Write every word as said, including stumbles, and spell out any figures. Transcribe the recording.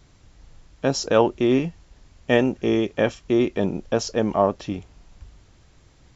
S L A N A F A and S M R T